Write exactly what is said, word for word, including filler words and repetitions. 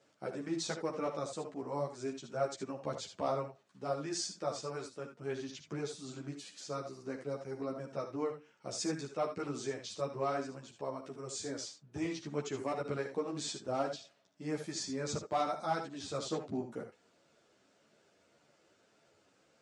Admite-se a contratação por órgãos e entidades que não participaram da licitação resultante do registro de preços dos limites fixados no decreto regulamentador a ser editado pelos entes estaduais e municipal mato-grossense, desde que motivada pela economicidade e eficiência para a administração pública.